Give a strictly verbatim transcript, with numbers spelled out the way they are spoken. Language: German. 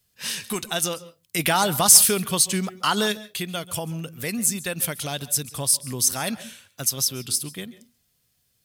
Gut, also egal was für ein Kostüm, alle Kinder kommen, wenn sie denn verkleidet sind, kostenlos rein. Als was würdest du gehen?